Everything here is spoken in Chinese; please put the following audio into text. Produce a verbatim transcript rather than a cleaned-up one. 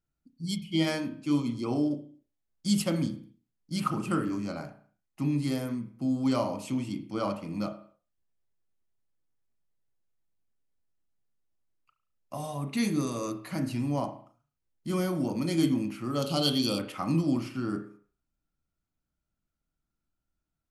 一天就游一千米，一口气儿游下来，中间不要休息，不要停的。哦，这个看情况，因为我们那个泳池的它的这个长度是